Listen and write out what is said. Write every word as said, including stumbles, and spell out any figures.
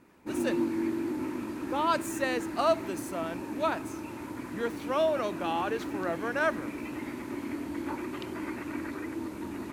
Listen, God says of the Son, what? Your throne, O God, is forever and ever.